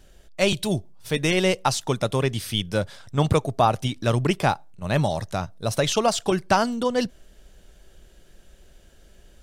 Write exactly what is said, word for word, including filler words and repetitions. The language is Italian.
Ehi tu, fedele ascoltatore di Feed, non preoccuparti, la rubrica non è morta, la stai solo ascoltando nel